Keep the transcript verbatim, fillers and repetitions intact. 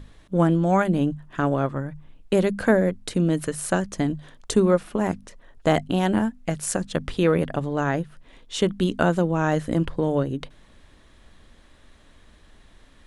One morning, however, it occurred to Missus Sutton to reflect that Anna, at such a period of life, should be otherwise employed.